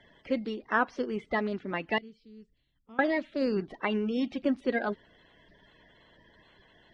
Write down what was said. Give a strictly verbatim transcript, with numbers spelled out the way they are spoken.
Could be absolutely stemming from my gut issues. Are there foods I need to consider?